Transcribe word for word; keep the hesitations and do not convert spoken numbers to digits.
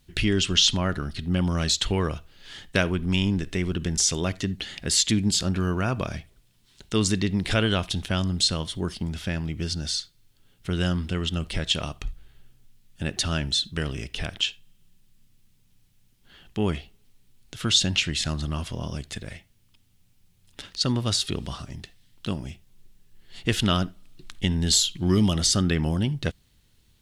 peers were smarter and could memorize Torah. That would mean that they would have been selected as students under a rabbi. Those that didn't cut it often found themselves working the family business. For them, there was no catch up, and at times, barely a catch. Boy, the first century sounds an awful lot like today. Some of us feel behind, don't we? If not in this room on a Sunday morning,